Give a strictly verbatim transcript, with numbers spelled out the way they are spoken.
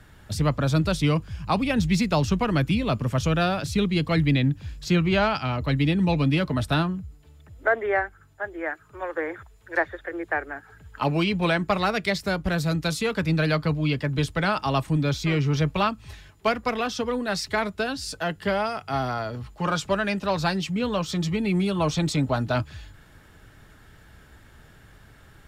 la seva presentació. Avui ens visita al Supermatí la professora Sílvia Collvinent. Sílvia Collvinent, molt bon dia, com està? Bon dia, bon dia, molt bé. Gràcies per invitar-me. Avui volem parlar d'aquesta presentació que tindrà lloc avui aquest vespre a la Fundació Josep Pla per parlar sobre unes cartes que eh, corresponen entre els anys mil nou-cents vint i mil nou-cents cinquanta.